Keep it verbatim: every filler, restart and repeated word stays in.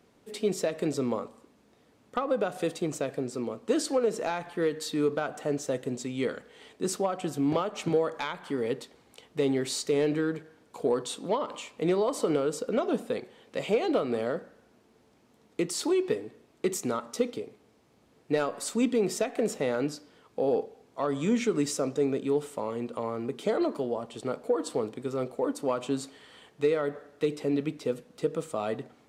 fifteen seconds a month. Probably about fifteen seconds a month. This one is accurate to about ten seconds a year. This watch is much more accurate than your standard quartz watch. And you'll also notice another thing. The hand on there, it's sweeping. It's not ticking. Now, sweeping seconds hands are usually something that you'll find on mechanical watches, not quartz ones, because on quartz watches, they are they tend to be typified